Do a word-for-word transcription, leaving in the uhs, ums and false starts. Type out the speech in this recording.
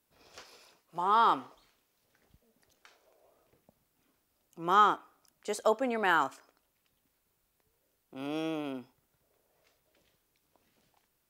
Mom. Mom, just open your mouth. Mmm.